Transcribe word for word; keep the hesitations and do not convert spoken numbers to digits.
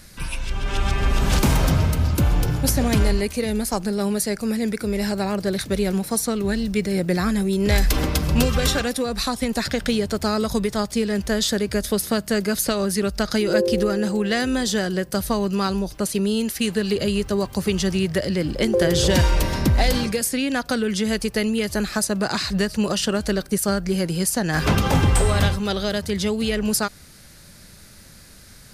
مستمعينا الكرام، اسعد الله مساكم، اهلا بكم الى هذا العرض الاخباري المفصل، والبدايه بالعناوين. مباشرة أبحاث تحقيقية تتعلق بتعطيل إنتاج شركة فوسفات جفصة. وزير الطاقة يؤكد أنه لا مجال للتفاوض مع المختصمين في ظل أي توقف جديد للإنتاج. الجسرين أقل الجهات تنمية حسب أحدث مؤشرات الاقتصاد لهذه السنة. ورغم الغارات الجوية المساعدة